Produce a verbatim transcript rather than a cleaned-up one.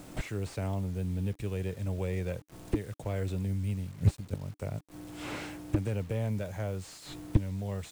capture a sound and then manipulate it in a way that it acquires a new meaning or something like that. And then a band that has, you know, more